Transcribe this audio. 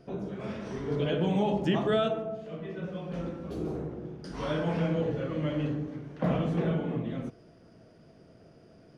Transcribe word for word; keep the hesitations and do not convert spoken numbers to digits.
So Ellbogen hoch, Deep Breath. Okay, das noch. So Ellbogen hoch, Ellbogen bei mir. Alles so Ellbogen die ganze Zeit.